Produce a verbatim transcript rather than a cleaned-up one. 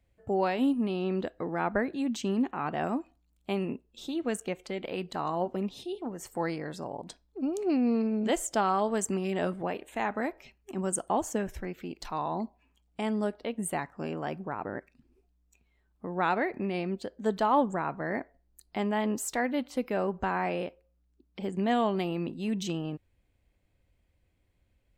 boy named Robert Eugene Otto, and he was gifted a doll when he was four years old. Mm. This doll was made of white fabric and was also three feet tall and looked exactly like Robert. Robert named the doll Robert and then started to go by his middle name, Eugene.